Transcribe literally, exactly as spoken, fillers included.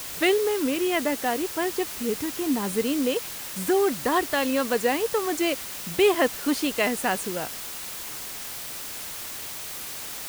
Film میں میری اداکاری پر جب تھیٹر کے ناظرین نے زوردار تالیاں بجائیں تو مجھے بے حد خوشی کا احساس ہوا۔